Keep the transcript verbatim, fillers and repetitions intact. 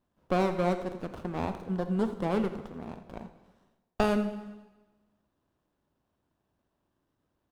bij werk dat ik heb gemaakt om dat nog duidelijker te maken. En